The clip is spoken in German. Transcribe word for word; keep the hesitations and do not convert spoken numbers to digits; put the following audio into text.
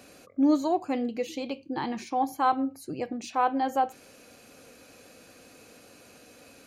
Nur so können die Geschädigten eine Chance haben, zu ihren Schadenersatz